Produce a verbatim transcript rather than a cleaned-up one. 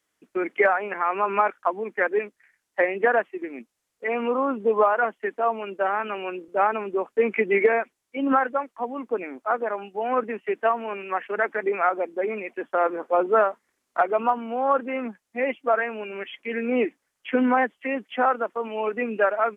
ترکیه این همه مرگ قبول کردیم تا اینجا رسیدیم. امروز دوباره ستام دهنمون دهنمون دوختیم که دیگه این مردم قبول کنیم. اگر مردیم ستامون مشوره کردیم اگر در این اعتصاب غذا اگر ما مردیم هیچ برایمون مشکل نیست، چون ما سه چهار دفعه مردیم در